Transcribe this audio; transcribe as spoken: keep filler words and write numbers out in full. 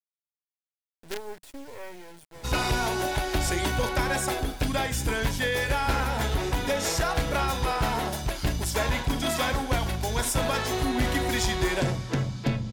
There were two areas where... Sem importar essa cultura estrangeira, deixa pra lá. Os vericúdios, zero é um bom, é samba de cuíca e frigideira.